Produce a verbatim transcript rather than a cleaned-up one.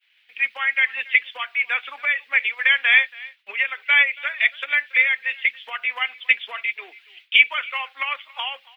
Entry point at this six forty, दस रुपए इसमें डिविडेंड है, मुझे लगता है it's excellent play at this six forty one, six forty two. Keep a stop loss of